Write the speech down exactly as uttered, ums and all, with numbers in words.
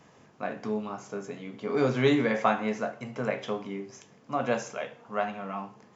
like Duel Masters and Yu-Gi-Oh it was really very fun it's like intellectual games not just like running around